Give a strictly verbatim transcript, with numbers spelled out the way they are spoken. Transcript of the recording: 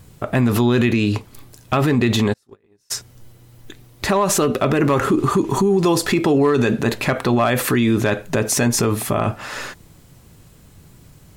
and the validity of Indigenous ways. Tell us a, a bit about who, who who those people were that, that kept alive for you that, that sense of uh,